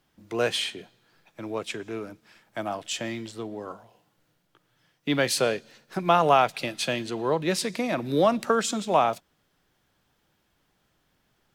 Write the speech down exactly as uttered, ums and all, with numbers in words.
bless you in what you're doing, and I'll change the world. You may say, my life can't change the world. Yes, it can. One person's life